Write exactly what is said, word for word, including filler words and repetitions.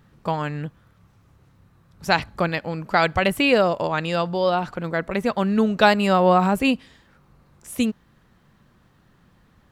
con... O sea, con un crowd parecido, o han ido a bodas con un crowd parecido, o nunca han ido a bodas así, sin